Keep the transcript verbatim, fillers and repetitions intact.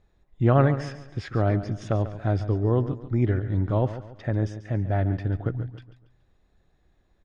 Yonex describes itself as the world leader in golf, tennis, and badminton equipment.